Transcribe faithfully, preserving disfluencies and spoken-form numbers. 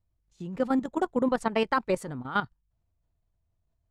இங்க வந்து கூட குடும்ப சண்டையத்தான் பேசணுமா?